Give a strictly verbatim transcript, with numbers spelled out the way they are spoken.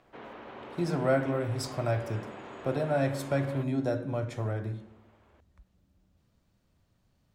He's a regular, he's connected, but then I expect you knew that much already.